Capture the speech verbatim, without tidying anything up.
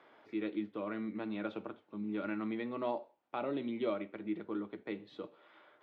il Toro in maniera soprattutto migliore. Non mi vengono parole migliori per dire quello che penso.